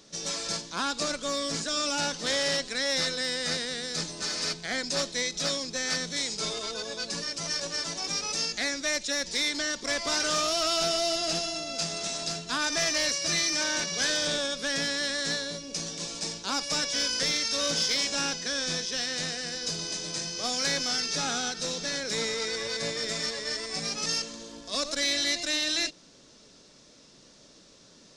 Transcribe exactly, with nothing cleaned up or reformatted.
A gorgonzola que grele, en botellón de bimbo, invece ti me preparó a menestrina que ven, a face vito și dacă jen, o le mangiato belle, o trilli trilli.